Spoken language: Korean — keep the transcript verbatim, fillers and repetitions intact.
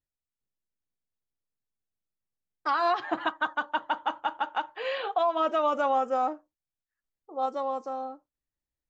아, 어, 맞아, 맞아, 맞아. 맞아, 맞아.